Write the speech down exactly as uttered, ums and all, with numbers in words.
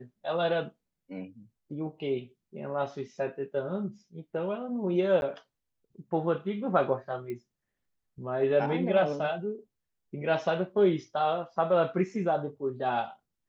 ela era uhum. tinha o quê? Tinha lá seus setenta anos, então ela não ia... O povo antigo não vai gostar mesmo. Mas é ah, bem não. engraçado. Engraçado foi isso, tá? Sabe, ela precisar depois da...